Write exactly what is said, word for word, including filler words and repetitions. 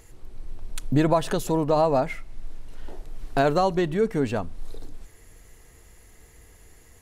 Bir başka soru daha var. Erdal Bey diyor ki hocam,